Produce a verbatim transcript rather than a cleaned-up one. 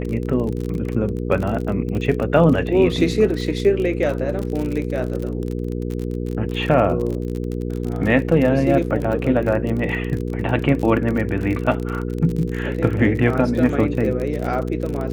ये तो मतलब बना मुझे पता होना वो चाहिए थी। शिशिर शिशिर लेके आता है ना, फोन लेके आता था वो। अच्छा, तो हाँ, मैं तो यार उसी यार के फोन पे पटाखे बना है। लगाने में पटाखे फोड़ने में बिजी था। अरे तो भाई वीडियो का मास्टर मैंने माइंड सोचा थे ही भाई, आप ही तो